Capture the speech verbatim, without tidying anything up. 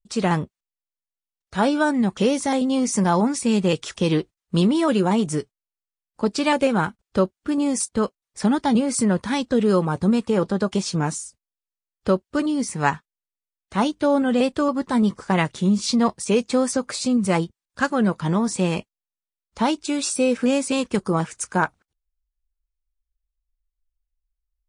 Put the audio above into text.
一覧。台湾の経済ニュースが音声で聞ける、耳よりワイズ。こちらではトップニュースとその他ニュースのタイトルをまとめてお届けします。トップニュースは、台東の冷凍豚肉から禁止の成長促進剤、過誤の可能性。台中市政府衛生局はふつか、